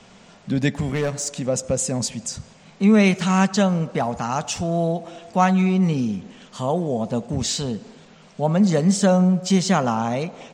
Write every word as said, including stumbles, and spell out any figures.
de découvrir ce qui va se passer ensuite. 因为它正表达出关于你和我的故事，我们人生接下来